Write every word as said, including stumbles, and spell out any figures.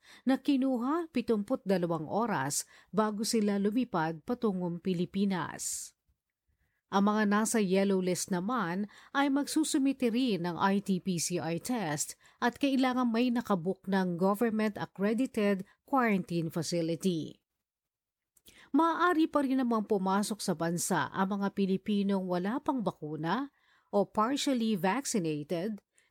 na kinuha pitungput dalawang oras bago sila lumipad patungong Pilipinas. Ang mga nasa yellow list naman ay magsusumite rin ng R T P C R test at kailangan may nakabook ng government-accredited quarantine facility. Maaari pa rin namang pumasok sa bansa ang mga Pilipinong wala pang bakuna o partially vaccinated